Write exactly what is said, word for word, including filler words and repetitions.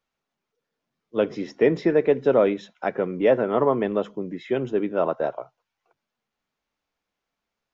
L'existència d'aquests herois ha canviat enormement les condicions de vida de la Terra.